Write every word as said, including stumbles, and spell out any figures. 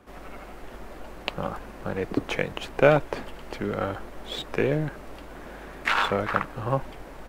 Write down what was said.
Ah, I need to change that to a stair, so I can, uh-huh.